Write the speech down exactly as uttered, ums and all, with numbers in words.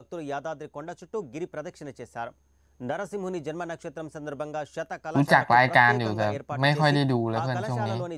భక్తులు యాదాద్రి కొండ చుట్టూ గిరి ప్రదక్షిణ చేశారు. నరసింహుని జన్మ నక్షత్రం సందర్భంగా శత కళాశాలలోని